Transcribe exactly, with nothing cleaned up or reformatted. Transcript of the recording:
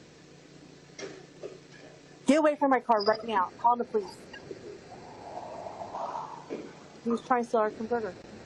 Get away from my car right now. Call the police. He was trying to steal our converter.